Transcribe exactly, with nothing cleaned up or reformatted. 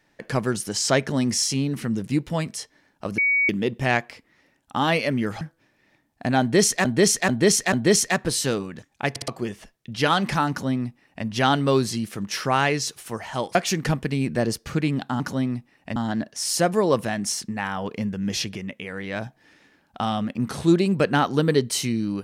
It covers the cycling scene from the viewpoint of the mid-pack. I am your host, and on this and this and this and this episode, I talk with John Conkling and John Mosey from Tries for Health, a production company that is putting Conkling on several events now in the Michigan area, um, including but not limited to